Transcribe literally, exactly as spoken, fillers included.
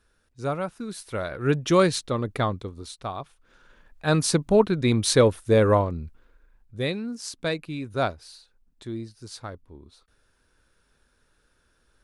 Zarathustra rejoiced on account of the staff, and supported himself thereon. Then spake he thus to his disciples.